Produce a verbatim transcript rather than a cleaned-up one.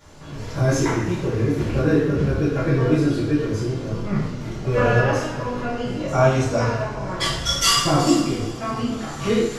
Adesso il piccolo deve fare perché non riesce a seguire la seconda. Ahí está. Fabrique.